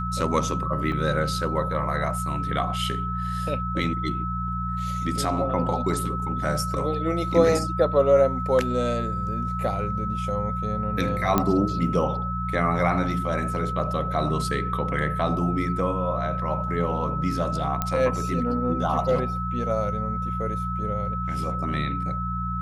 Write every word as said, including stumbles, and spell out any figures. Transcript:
se vuoi sopravvivere, se vuoi che la ragazza non ti lasci. Quindi diciamo che è un po' questo il contesto. L'unico Invece... handicap allora è un po' il, il caldo, diciamo che non il è... caldo umido, che è una grande differenza rispetto al caldo secco, perché il caldo umido è proprio disagiato, cioè eh proprio sì, non, non ti fa respirare, non ti fa respirare. Esattamente.